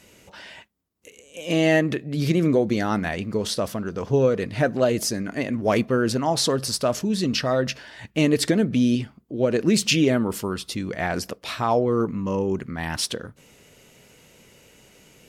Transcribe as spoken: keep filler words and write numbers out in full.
And you can even go beyond that. You can go stuff under the hood and headlights and, and wipers and all sorts of stuff. Who's in charge? And it's going to be what at least G M refers to as the power mode master.